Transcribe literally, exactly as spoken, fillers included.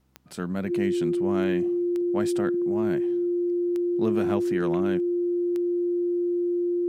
It's their medications. Why? Why start? Why? Live a healthier life.